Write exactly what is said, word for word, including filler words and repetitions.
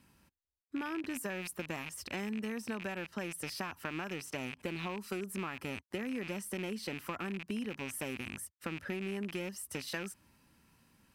Mom deserves the best, and there's no better place to shop for Mother's Day than Whole Foods Market. They're your destination for unbeatable savings, from premium gifts to shows.